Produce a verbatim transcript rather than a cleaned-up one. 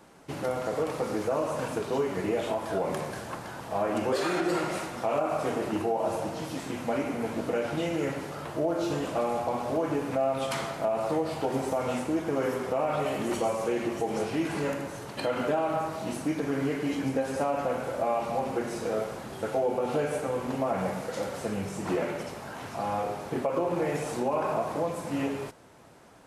который подвязался на святой горе Афоне. Его ритм, характер его аскетических молитвенных упражнений очень а, походит на а, то, что мы с вами испытываем в храме, либо в своей духовной жизни, когда испытываем некий недостаток, а, может быть, а, такого божественного внимания к, к самим себе. А, преподобный Силуан Афонский